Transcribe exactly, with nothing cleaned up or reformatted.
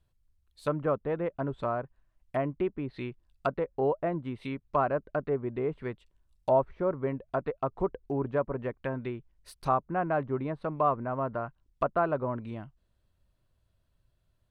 ਸਮਝੌਤੇ ਦੇ ਅਨੁਸਾਰ, ਐੱਨ ਟੀ ਪੀ ਸੀ ਅਤੇ ਓ ਐੱਨ ਜੀ ਸੀ ਭਾਰਤ ਅਤੇ ਵਿਦੇਸ਼ ਵਿੱਚ ਔਫ਼ਸ਼ੋਰ ਵਿੰਡ ਅਤੇ ਅਖੁੱਟ ਊਰਜਾ ਪ੍ਰੋਜੈਕਟਾਂ ਦੀ ਸਥਾਪਨਾ ਨਾਲ ਜੁੜੀਆਂ ਸੰਭਾਵਨਾਵਾਂ ਦਾ ਪਤਾ ਲਗਾਉਣਗੀਆਂ।